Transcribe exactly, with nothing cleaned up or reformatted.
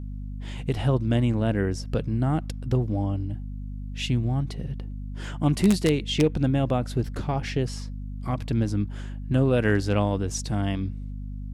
It held many letters, but not the one she wanted. On Tuesday, she opened the mailbox with cautious optimism. No letters at all this time.